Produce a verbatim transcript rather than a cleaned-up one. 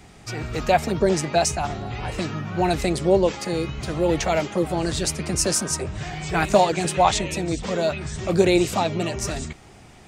It definitely brings the best out of them. I think one of the things we'll look to, to really try to improve on is just the consistency. You know, I thought against Washington we put a, a good eighty-five minutes in.